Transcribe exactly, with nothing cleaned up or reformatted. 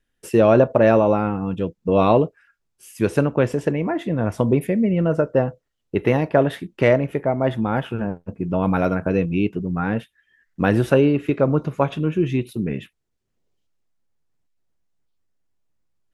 Você olha pra ela lá onde eu dou aula, se você não conhecer, você nem imagina, elas são bem femininas até. E tem aquelas que querem ficar mais machos, né? Que dão uma malhada na academia e tudo mais. Mas isso aí fica muito forte no jiu-jitsu mesmo.